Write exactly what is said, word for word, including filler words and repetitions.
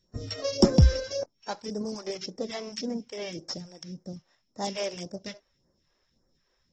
അപ്പൊ ഇത് മൂടി വെച്ചിട്ട് ഒരു അഞ്ച് മിനിറ്റ് കഴിച്ചാൽ മതി കേട്ടോ. തലയല്ലേ ഇപ്പൊ